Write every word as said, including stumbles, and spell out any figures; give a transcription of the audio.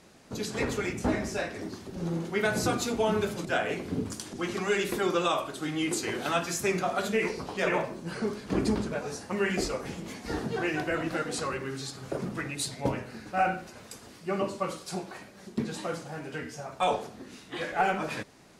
Just literally ten seconds. We've had such a wonderful day. We can really feel the love between you two, and I just think I, I just Neil, yeah. Neil, we talked about this. I'm really sorry. Really, very, very sorry. We were just going to bring you some wine. Um, you're not supposed to talk. You're just supposed to hand the drinks out. Oh. Yeah, um, okay.